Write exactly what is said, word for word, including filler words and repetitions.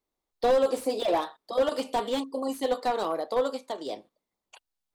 todo lo que se lleva, todo lo que está bien, como dicen los cabros ahora, todo lo que está bien.